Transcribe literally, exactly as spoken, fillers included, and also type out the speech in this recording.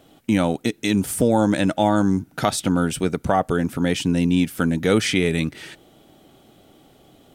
you know, inform and arm customers with the proper information they need for negotiating.